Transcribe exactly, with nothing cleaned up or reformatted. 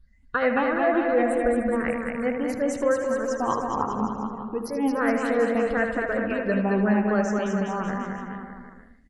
I have been ready here as a brave knight, and if this misfortune was fall upon me, would soon and I should have been captured by you than by one of less name and honor.